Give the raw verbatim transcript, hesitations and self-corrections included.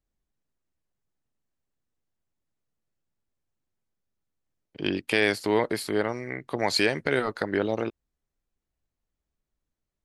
Y que estuvo, estuvieron como siempre o cambió la relación.